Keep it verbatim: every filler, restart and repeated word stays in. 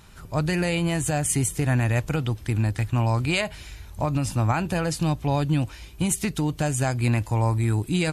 odeljenje za asistirane reproduktivne tehnologije, odnosno vantelesnu oplodnju Instituta za ginekologiju i